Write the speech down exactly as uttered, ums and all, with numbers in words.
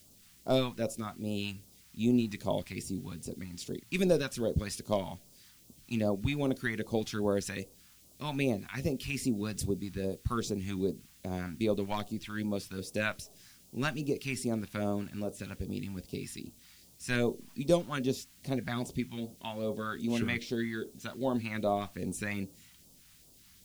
oh, that's not me. You need to call Casey Woods at Main Street, even though that's the right place to call. You know, we want to create a culture where I say, oh, man, I think Casey Woods would be the person who would um, be able to walk you through most of those steps. Let me get Casey on the phone, and let's set up a meeting with Casey. So you don't want to just kind of bounce people all over. You want sure. to make sure you're it's that warm handoff and saying,